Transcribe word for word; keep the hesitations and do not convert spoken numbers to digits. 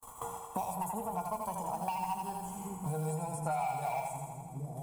Der ist massiv unterdrückt durch den Onlinehandel. Wir müssen uns da alle auch